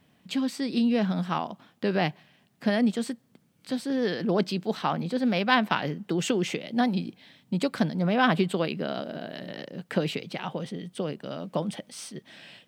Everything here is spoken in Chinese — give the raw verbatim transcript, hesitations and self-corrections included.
就是音乐很好，对不对？可能你就是就是逻辑不好，你就是没办法读数学，那你你就可能就没办法去做一个科学家或是做一个工程师。